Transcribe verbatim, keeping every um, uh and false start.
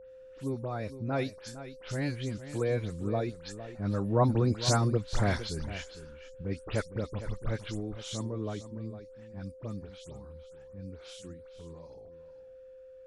flew by at night, transient flares of light, and a rumbling sound of passage. They kept up a perpetual summer lightning and thunderstorms in the street below.